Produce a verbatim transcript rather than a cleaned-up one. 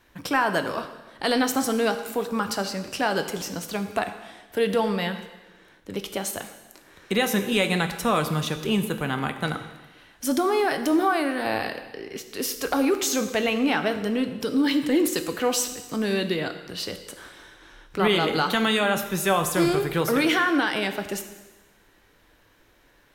kläder då. Eller nästan som nu att folk matchar sina kläder till sina strumpor. För de är det viktigaste. Är det alltså en egen aktör som har köpt in sig på den här marknaden? Så de, är, de har, ju, st- har gjort strumpor länge. Jag vet inte, nu, de har inte in sig på CrossFit. Och nu är det the shit. Bla, really? bla, bla. Kan man göra specialstrumpor mm. för CrossFit? Rihanna är faktiskt